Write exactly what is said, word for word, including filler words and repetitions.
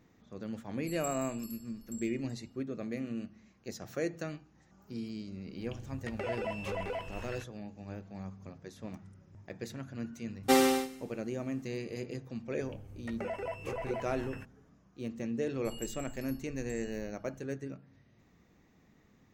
Nosotros tenemos familia, vivimos en circuitos también que se afectan y, y es bastante complejo tratar eso con, con, con, las, con las personas. Hay personas que no entienden. Operativamente es, es complejo y explicarlo y entenderlo, las personas que no entienden de, de la parte eléctrica,